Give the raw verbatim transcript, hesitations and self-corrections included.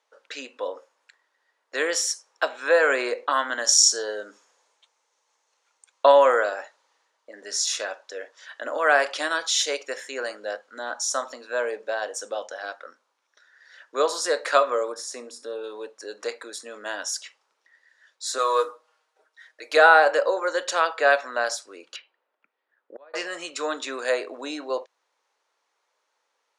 people. There is a very ominous uh, aura in this chapter. An aura I cannot shake the feeling that not something very bad is about to happen. We also see a cover which seems to with uh, Deku's new mask. So the guy, the over-the-top guy from last week, why didn't he join Yuhei? We will